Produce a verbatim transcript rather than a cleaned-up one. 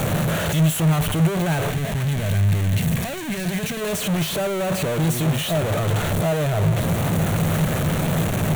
دویست و هفتاد و دو رد بکنی برنده ای. آره دیگه دیگه چون نصف بیشتر رو رد کرد. نصف بیشتر. آره برای همون